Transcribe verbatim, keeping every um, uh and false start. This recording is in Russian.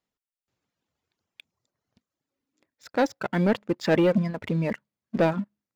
Сказка о мертвой царевне, например, да.